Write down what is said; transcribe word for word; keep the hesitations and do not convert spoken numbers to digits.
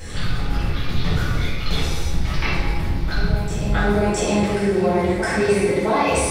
I'm going to interview one of your creative advice.